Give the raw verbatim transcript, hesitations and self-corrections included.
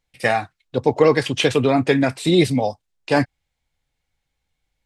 dopo quello che è successo durante il nazismo, che